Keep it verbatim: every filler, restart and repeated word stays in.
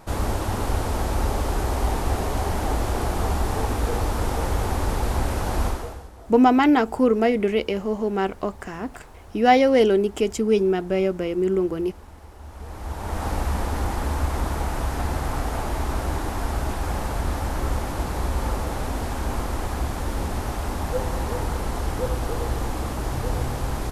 Boma ma Nakuru mayudore e hoho mar okak ywayo welo nikech winy mabeyo beyo miluongo ni